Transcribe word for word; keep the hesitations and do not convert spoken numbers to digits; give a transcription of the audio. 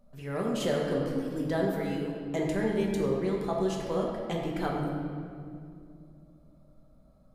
of your own show completely done for you and turn it into a real published book and become